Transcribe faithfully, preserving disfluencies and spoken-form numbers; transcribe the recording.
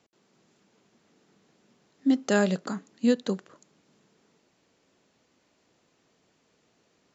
металлика ютуб